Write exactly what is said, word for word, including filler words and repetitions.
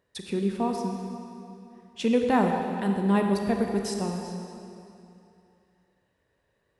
securely fastened. She looked out, and the night was peppered with stars.